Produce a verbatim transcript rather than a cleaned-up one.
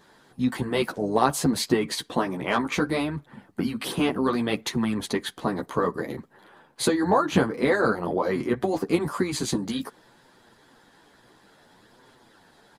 You can make lots of mistakes playing an amateur game, but you can't really make too many mistakes playing a pro game. So your margin of error, in a way, it both increases and decreases.